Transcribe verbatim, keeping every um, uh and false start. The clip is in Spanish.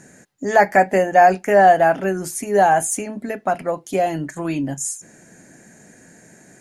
La catedral quedará reducida a simple parroquia en ruinas.